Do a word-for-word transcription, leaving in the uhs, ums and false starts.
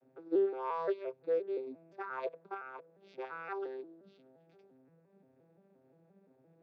The Agony Type Pop Challenge.